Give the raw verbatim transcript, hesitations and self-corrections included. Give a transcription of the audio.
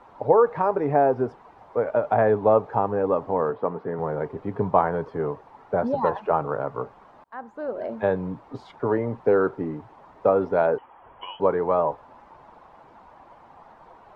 horror comedy has this. I love comedy. I love horror. So I'm the same way. Like if you combine the two, that's yeah. the best genre ever. Absolutely. And Scream Therapy does that bloody well.